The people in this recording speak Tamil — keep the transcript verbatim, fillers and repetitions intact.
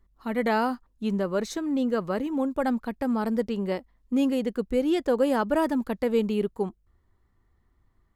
அடடா! இந்த வருஷம் நீங்க வரி முன்பணம் கட்ட மறந்துட்டீங்க. நீங்க இதுக்கு பெரிய தொகை அபராதம் கட்ட வேண்டியிருக்கும்.